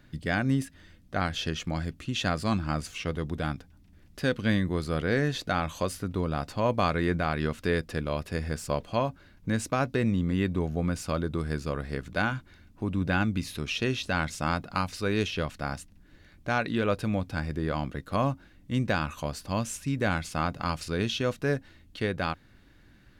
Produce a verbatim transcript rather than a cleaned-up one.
دیگر نیز در شش ماه پیش از آن حذف شده بودند. طبق این گزارش، درخواست دولت‌ها برای دریافت اطلاعات حساب‌ها نسبت به نیمه دوم سال دو هزار و هفده حدوداً بیست و شش درصد افزایش یافته است. در ایالات متحده آمریکا این درخواست‌ها سی درصد افزایش یافته که در